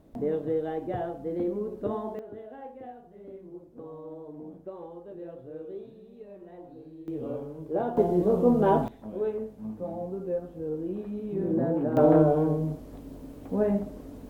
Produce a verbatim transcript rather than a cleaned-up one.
Bergère, regardez les moutons, bergère, regardez les moutons, moutons de bergerie, la lyre. Là, c'est une autre marche. Oui, moutons de bergerie, la la. Oui.